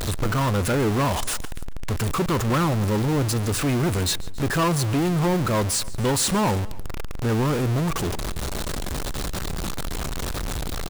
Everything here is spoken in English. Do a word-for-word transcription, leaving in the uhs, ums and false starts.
was Pegana very wroth, but they could not whelm the lords of the three rivers, because, being home gods, though small, they were immortal.